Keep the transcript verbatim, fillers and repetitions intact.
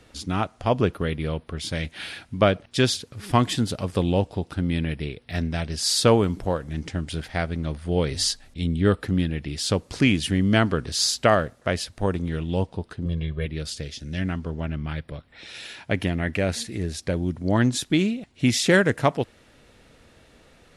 It's not public radio per se, but just functions of the local community. And that is so important in terms of having a voice in your community. So please remember to start by supporting your local community radio station. They're number one in my book. Again, our guest is Dawood Wharnsby. He's shared a couple